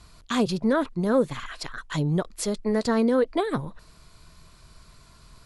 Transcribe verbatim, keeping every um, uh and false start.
I did not know that. I'm not certain that I know it now.